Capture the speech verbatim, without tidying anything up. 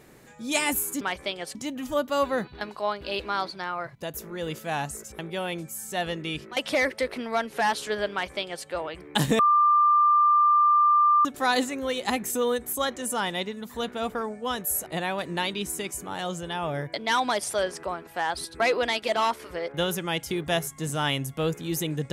Yes! My thing is didn't flip over. I'm going eight miles an hour. That's really fast. I'm going seventy. My character can run faster than my thing is going. Surprisingly excellent sled design. I didn't flip over once, and I went ninety-six miles an hour. And now my sled is going fast, right when I get off of it. Those are my two best designs, both using the